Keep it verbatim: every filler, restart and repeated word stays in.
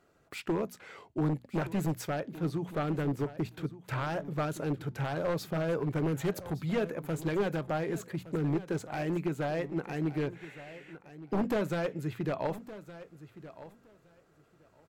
Absturz. Und nach diesem zweiten Versuch waren dann wirklich total, war es ein Totalausfall. Und wenn man es jetzt probiert, etwas länger dabei ist, kriegt man mit, dass einige Seiten, einige Unterseiten sich wieder auf